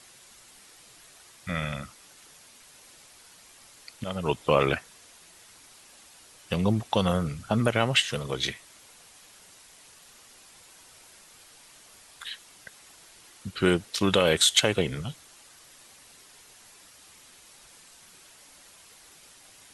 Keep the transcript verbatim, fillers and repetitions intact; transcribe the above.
음, 나는 로또 할래. 연금 복권은 한 달에 한 번씩 주는 거지. 그, 둘 다 액수 차이가 있나?